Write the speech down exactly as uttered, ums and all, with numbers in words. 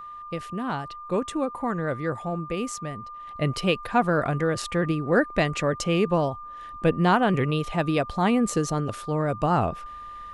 If not, go to a corner of your home basement and take cover under a sturdy workbench or table, but not underneath heavy appliances on the floor above.